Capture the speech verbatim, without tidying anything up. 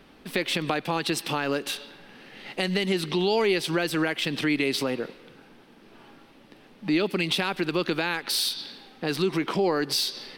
crucifixion by Pontius Pilate, and then his glorious resurrection three days later. The opening chapter of the book of Acts, as Luke records,